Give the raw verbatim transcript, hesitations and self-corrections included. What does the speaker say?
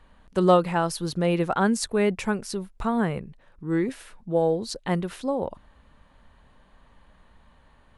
The log house was made of unsquared trunks of pine, roof, walls, and a floor.